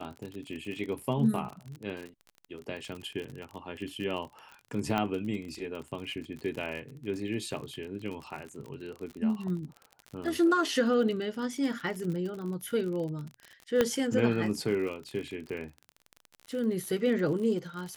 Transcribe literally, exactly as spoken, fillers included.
啊，但是只是这个方法，嗯、呃，有待商榷，然后还是需要更加文明一些的方式去对待，尤其是小学的这种孩子，我觉得会比较好。嗯，但嗯，是那时候你没发现孩子没有那么脆弱吗？就是现在没有那的孩子，么脆弱，确实对，就是你随便揉捏他，